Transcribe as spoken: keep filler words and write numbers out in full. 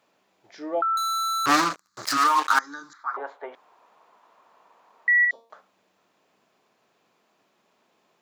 Jurong Jurong Island Fire Station.